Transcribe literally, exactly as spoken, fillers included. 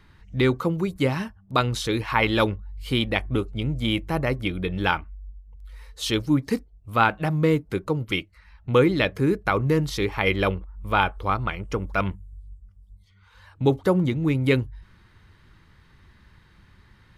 đều không quý giá bằng sự hài lòng khi đạt được những gì ta đã dự định làm. Sự vui thích và đam mê từ công việc mới là thứ tạo nên sự hài lòng và thỏa mãn trong tâm. Một trong những nguyên nhân